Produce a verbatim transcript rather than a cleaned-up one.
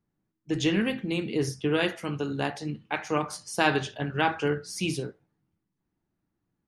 The generic name is derived from the Latin "atrox", savage, and "raptor", seizer.